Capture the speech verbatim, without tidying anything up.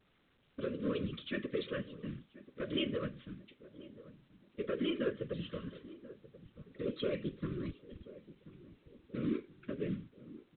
разбойники что-то пришла сюда подлизываться. Ты подлизываться пришла? Прекрати бить со мной.